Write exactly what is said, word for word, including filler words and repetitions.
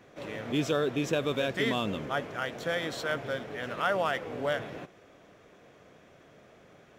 Jim. These are these have a vacuum these, on them. I, I tell you something, and I like wet.